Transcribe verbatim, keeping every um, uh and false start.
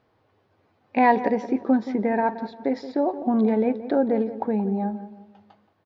È altresì considerato spesso un dialetto del Quenya.